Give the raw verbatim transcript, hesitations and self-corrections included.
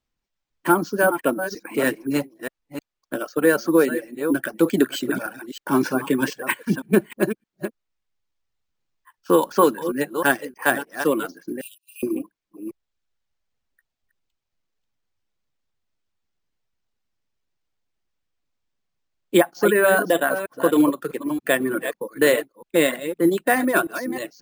タンスがあったんですよ、部屋にね。だからそれはすごいね、なんかドキドキしながらタンス開けました。そう、そうですね。はい、はい、そうなんですね。うんいや、それは、だから、子供の時のいっかいめの旅行で、えー、で、にかいめはですね、